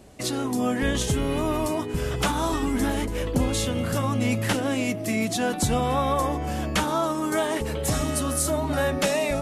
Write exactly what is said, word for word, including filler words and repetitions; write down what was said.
我认输 Alright 陌生后你可以低着头